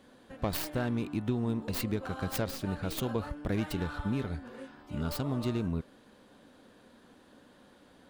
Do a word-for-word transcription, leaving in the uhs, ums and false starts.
постами и думаем о себе как о царственных особах, правителях мира, на самом деле мы